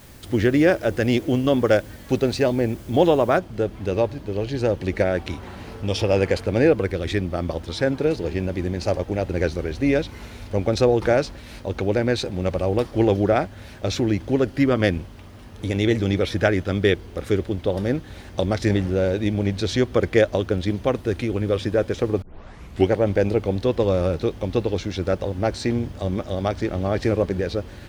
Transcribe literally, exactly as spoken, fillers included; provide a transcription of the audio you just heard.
Es pujaria a tenir un nombre potencialment molt elevat de, de, de dosis a aplicar aquí. No serà d'aquesta manera perquè la gent va amb altres centres, la gent evidentment s'ha vacunat en aquests darrers dies, però en qualsevol cas el que volem és, amb una paraula, col·laborar, assolir col·lectivament i a nivell universitari també, per fer-ho puntualment, el màxim nivell d'immunització, perquè el que ens importa aquí a la universitat és sobretot poder reemprendre com tota la, com tota la societat al màxim, amb la màxima rapidesa